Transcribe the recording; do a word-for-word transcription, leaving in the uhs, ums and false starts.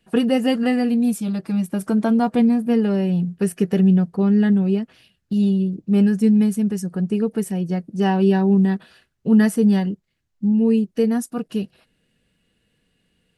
Pero Desde, desde el inicio, lo que me estás contando apenas de lo de, pues que terminó con la novia y menos de un mes empezó contigo, pues ahí ya, ya había una, una señal muy tenaz porque